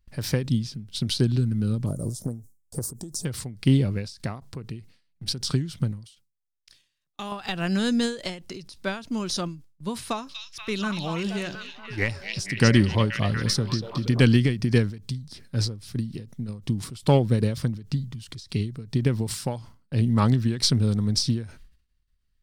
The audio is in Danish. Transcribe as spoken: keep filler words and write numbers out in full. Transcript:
have fat i som, som selvledende medarbejder. Hvis man kan få det til at fungere og være skarp på det, så trives man også. Og er der noget med, at et spørgsmål som, hvorfor spiller en rolle her? Ja, altså det gør det jo i høj grad. Altså det, det, det, der ligger i det der værdi. Altså fordi, at når du forstår, hvad det er for en værdi, du skal skabe, og det der hvorfor, er i mange virksomheder, når man siger,